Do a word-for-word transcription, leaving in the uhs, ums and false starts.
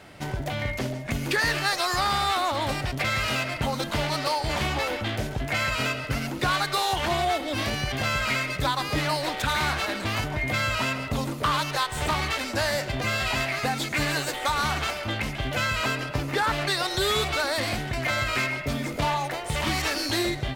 Can't hang around on the corner no more. Gotta go home, gotta be on time, 'cause I got something there that's really fine. Got me a new thing.